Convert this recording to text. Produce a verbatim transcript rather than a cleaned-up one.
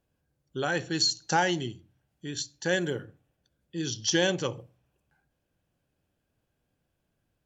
Life is tiny, is tender, is gentle.